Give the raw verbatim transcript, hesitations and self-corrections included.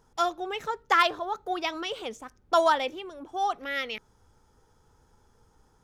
เออกูไม่เข้าใจเพราะว่ากูยังไม่เห็นสักตัวเลยที่มึงพูดมาเนี่ย